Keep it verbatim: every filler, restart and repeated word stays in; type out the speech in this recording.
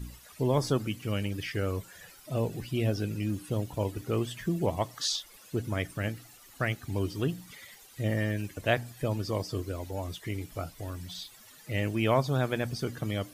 will also be joining the show. Uh, he has a new film called The Ghost Who Walks with my friend Frank Mosley. And that film is also available on streaming platforms. And we also have an episode coming up